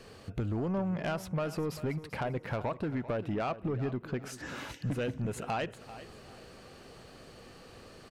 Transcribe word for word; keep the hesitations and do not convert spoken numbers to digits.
Belohnungen erstmal so. Es winkt keine Karotte wie bei Diablo. Hier, du kriegst ein seltenes Eid.